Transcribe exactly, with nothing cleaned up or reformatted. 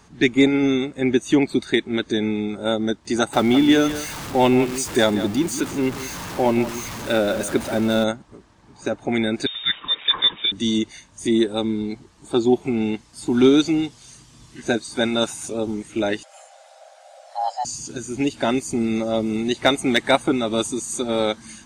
beginnen in Beziehung zu treten mit den äh, mit dieser Familie und deren Bediensteten und äh, es gibt eine sehr prominente, die sie ähm, versuchen zu lösen, selbst wenn das ähm, vielleicht es ist nicht ganz ein ähm, nicht ganz ein MacGuffin, aber es ist äh,